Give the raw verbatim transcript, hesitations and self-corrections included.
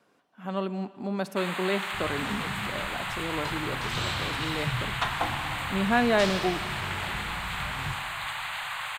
Hän oli mun mielestä oli niin lehtorin nimikkeellä, että se ei ollut yliopistolla, se oli lehtori. Niin hän jäi niin kuin